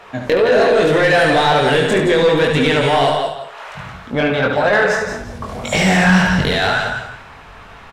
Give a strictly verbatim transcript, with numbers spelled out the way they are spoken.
It was, it was right on the bottom, and it took me a little bit to get them up. You gonna need a pliers? Yeah, yeah.